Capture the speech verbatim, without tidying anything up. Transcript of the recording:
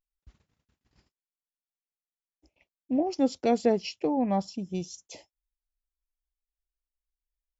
Можно сказать, что у нас есть.